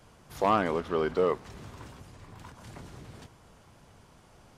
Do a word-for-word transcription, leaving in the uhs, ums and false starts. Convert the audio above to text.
Flying, it looks really dope.